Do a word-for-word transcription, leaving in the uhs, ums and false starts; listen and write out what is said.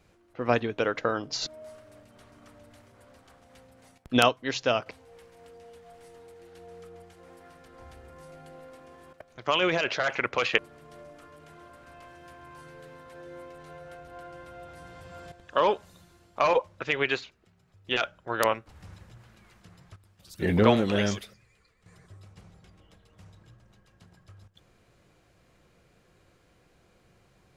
Provide you with better turns. Nope, you're stuck. If only we had a tractor to push it. Oh, oh, I think we just, yeah, we're going. You're doing it, man.